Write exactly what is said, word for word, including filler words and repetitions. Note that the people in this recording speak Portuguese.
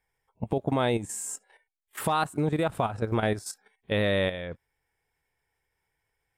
um pouco mais fácil, não diria fáceis, mas é,